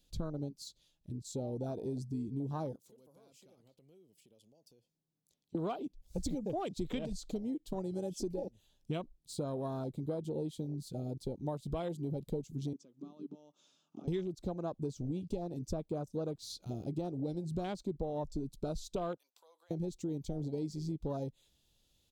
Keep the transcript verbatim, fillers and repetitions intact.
tournaments, and so that is the new hire for Whit Babcock. She doesn't have to move if she doesn't want to. You're right. That's a good point. She could yeah. just commute twenty minutes a day. Yep. So uh, congratulations uh, to Marcy Byers, new head coach of Virginia Tech Volleyball. Uh, here's what's coming up this weekend in Tech Athletics. Uh, again, women's basketball off to its best start in program history in terms of A C C play.